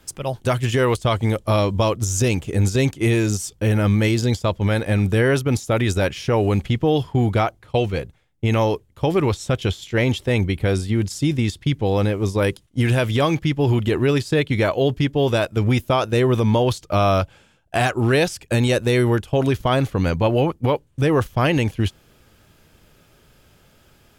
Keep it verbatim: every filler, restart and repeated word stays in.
hospital. Doctor Jared was talking uh, about zinc, and zinc is an amazing supplement, and there has been studies that show when people who got COVID, you know, COVID was such a strange thing because you would see these people and it was like you'd have young people who'd get really sick. You got old people that the, we thought they were the most uh, at risk, and yet they were totally fine from it. But what, what they were finding through